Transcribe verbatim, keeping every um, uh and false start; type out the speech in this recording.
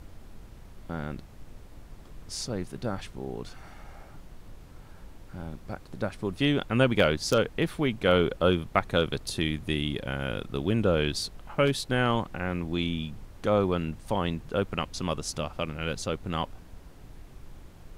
and save the dashboard. Uh, back to the dashboard view, and there we go. So if we go over back over to the uh, the Windows host now, and we go and find open up some other stuff. I don't know. Let's open up